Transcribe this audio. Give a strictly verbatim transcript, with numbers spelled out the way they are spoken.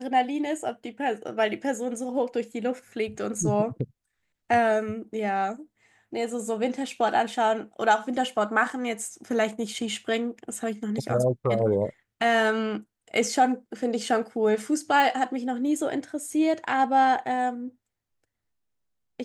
Adrenalin ist, ob die Pers weil die Person so hoch durch die Luft fliegt und so. Ähm, ja. Ne, so so Wintersport anschauen oder auch Wintersport machen, jetzt vielleicht nicht Skispringen, das habe ich noch nicht Ja, ausprobiert. klar, ja. Ähm, ist schon finde ich schon cool. Fußball hat mich noch nie so interessiert, aber, ähm